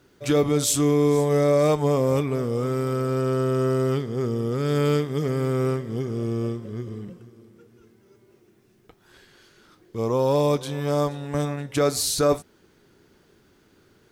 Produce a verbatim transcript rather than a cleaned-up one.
जब सोया माल راجيا من جسف